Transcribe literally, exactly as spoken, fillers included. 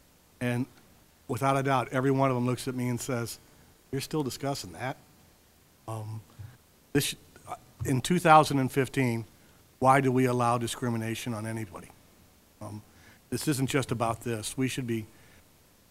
And without a doubt, every one of them looks at me and says, "You're still discussing that?" Um, this, in two thousand fifteen, why do we allow discrimination on anybody? Um, this isn't just about this. We should be